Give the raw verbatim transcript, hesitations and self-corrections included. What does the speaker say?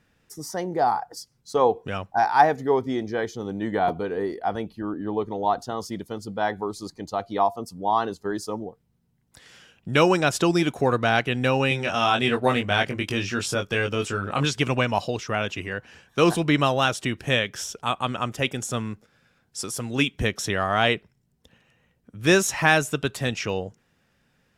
It's the same guys. So yeah. I, I have to go with the injection of the new guy, but I think you're you're looking a lot. Tennessee defensive back versus Kentucky offensive line is very similar. Knowing I still need a quarterback and knowing uh, I need a running back, and because you're set there, those are I'm just giving away my whole strategy here. Those will be my last two picks. I, I'm I'm taking some some leap picks here. All right, this has the potential